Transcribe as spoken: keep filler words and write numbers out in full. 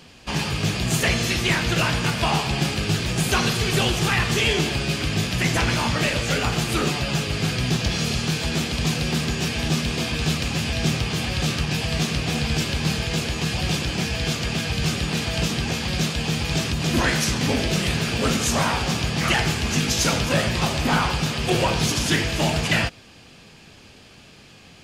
Show them about what you see for